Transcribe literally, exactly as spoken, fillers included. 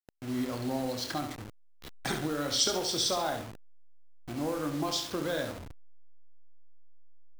we a lawless country. We're a civil society. And order must prevail.